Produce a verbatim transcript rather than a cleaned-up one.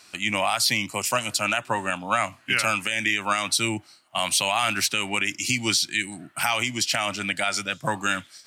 You know, I seen Coach Franklin turn that program around. He yeah. turned Vandy around too. Um, so I understood what he, he was, it, how he was challenging the guys at that program